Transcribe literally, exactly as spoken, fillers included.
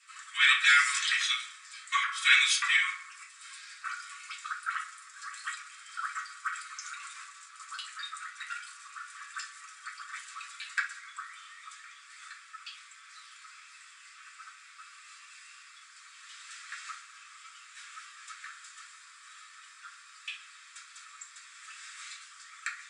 Weigh it down with a piece of hot stainless steel.